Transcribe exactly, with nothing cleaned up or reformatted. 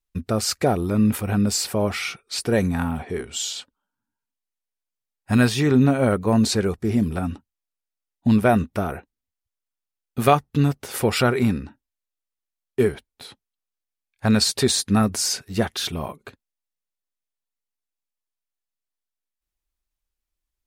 skallen för hennes fars stränga hus. Hennes gyllene ögon ser upp i himlen. Hon väntar. Vattnet forsar in. Ut. Hennes tystnads hjärtslag.